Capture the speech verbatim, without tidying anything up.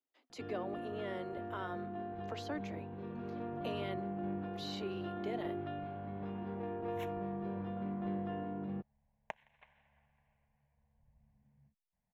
to go in um, for surgery, and she didn't.